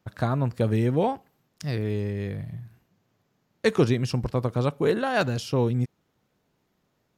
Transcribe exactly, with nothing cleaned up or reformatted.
Canon che avevo e, e così mi sono portato a casa quella e adesso inizio